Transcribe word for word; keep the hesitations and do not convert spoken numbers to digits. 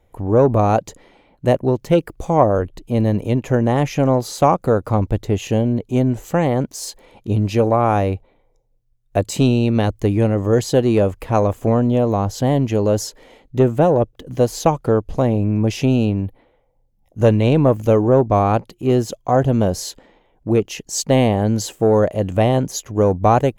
robot that will take part in an international soccer competition in France in July. A team at the University of California, Los Angeles, developed the soccer playing machine. The name of the robot is Artemis, which stands for Advanced Robotic